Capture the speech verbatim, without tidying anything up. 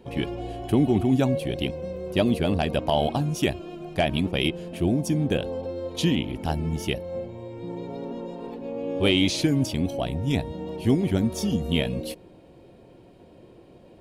月，中共中央决定将原来的宝安县改名为如今的志丹县。为深情怀念，永远纪念